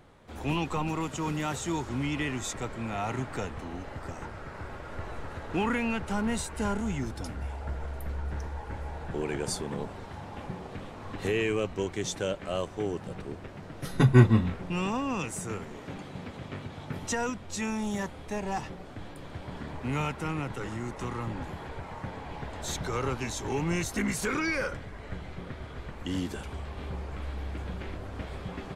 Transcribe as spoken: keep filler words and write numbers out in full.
このカムロ町に足を踏み入れる資格があるかどうか俺が試してある言うとんね。俺がその平和ボケしたアホだとなあ、それちゃうっちゅうんやったらガタガタ言うとらんだ。力で証明してみせろや。いいだろう。